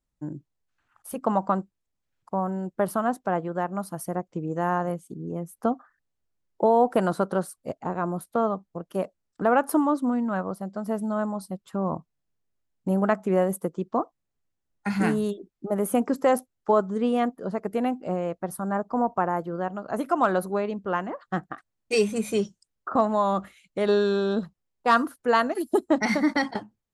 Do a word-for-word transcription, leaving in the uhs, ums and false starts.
sí, como con, con personas para ayudarnos a hacer actividades y esto, o que nosotros eh, hagamos todo, porque la verdad somos muy nuevos, entonces no hemos hecho ninguna actividad de este tipo. Ajá. Y me decían que ustedes podrían, o sea, que tienen eh, personal como para ayudarnos, así como los wedding planner, Sí, sí, sí. como el camp planner,